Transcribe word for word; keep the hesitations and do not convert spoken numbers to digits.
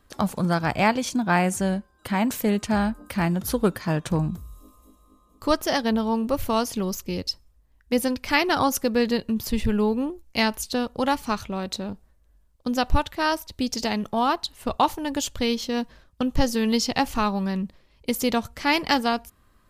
Auf unserer ehrlichen Reise kein Filter, keine Zurückhaltung. Kurze Erinnerung, bevor es losgeht. Wir sind keine ausgebildeten Psychologen, Ärzte oder Fachleute. Unser Podcast bietet einen Ort für offene Gespräche und persönliche Erfahrungen, ist jedoch kein Ersatz